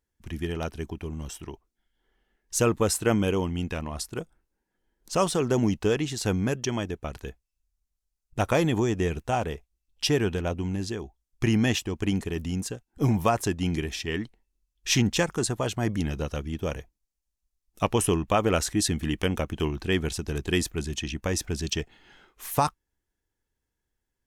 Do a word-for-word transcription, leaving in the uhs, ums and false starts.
privire la trecutul nostru? Să-l păstrăm mereu în mintea noastră sau să-l dăm uitării și să mergem mai departe? Dacă ai nevoie de iertare, cere-o de la Dumnezeu, primește-o prin credință, învață din greșeli și încearcă să faci mai bine data viitoare. Apostolul Pavel a scris în Filipeni, capitolul trei, versetele treisprezece și paisprezece: Fac